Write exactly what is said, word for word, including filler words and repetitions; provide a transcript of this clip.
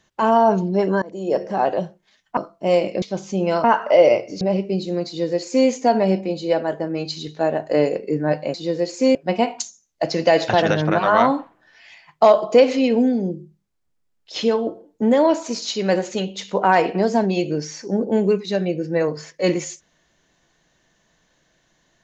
Ave Maria, cara. Ah, é, eu, tipo assim, ó, ah, é, me arrependi muito de exercício, me arrependi amargamente de, para, é, é, de exercício, como é que é? Atividade Atividade paranormal. paranormal. Ó, teve um que eu não assisti, mas assim, tipo, ai, meus amigos, um, um grupo de amigos meus, eles